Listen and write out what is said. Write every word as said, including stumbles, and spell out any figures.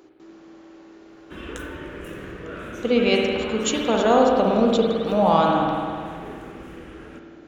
привет включи пожалуйста мультик моана